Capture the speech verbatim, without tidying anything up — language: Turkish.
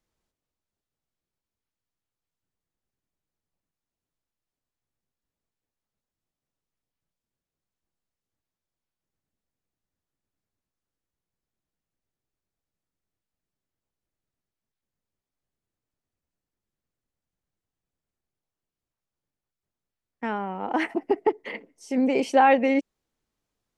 Aa, şimdi işler değişti.